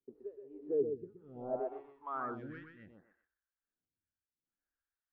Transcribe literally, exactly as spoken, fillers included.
He says, God is my witness.